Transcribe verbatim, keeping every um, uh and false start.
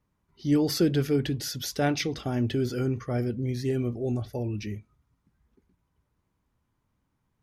He also devoted substantial time to his own private museum of ornithology.